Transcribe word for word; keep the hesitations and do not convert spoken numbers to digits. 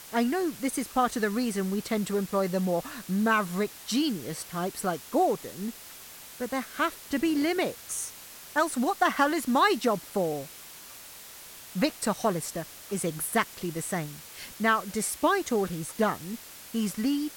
I know this is part of the reason we tend to employ the more maverick genius types like Gordon, but there have to be limits. Else what the hell is my job for? Victor Hollister is exactly the same. Now, despite all he's done, he's lead